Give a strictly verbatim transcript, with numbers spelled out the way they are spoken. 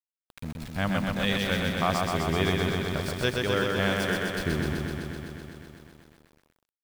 contamination and possibly leading to testicular cancer too.